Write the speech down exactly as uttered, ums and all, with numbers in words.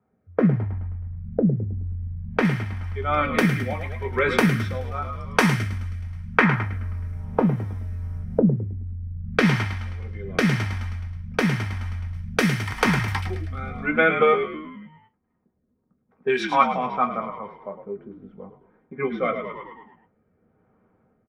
You know, if you want to put resonance on that, whatever you like. And remember, there's high pass and low pass filters as well. You can also have